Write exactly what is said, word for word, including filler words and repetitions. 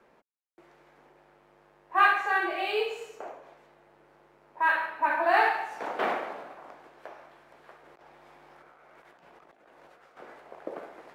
Pack stand ease, pack, pack left.